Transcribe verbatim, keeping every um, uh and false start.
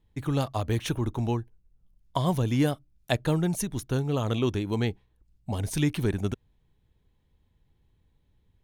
ക്കുള്ള അപേക്ഷ കൊടുക്കുമ്പോൾ ആ വലിയ അക്കൗണ്ടൻസി പുസ്തകങ്ങളാണല്ലോ ദൈവമേ മനസ്സിലേക്ക് വരുന്നത്.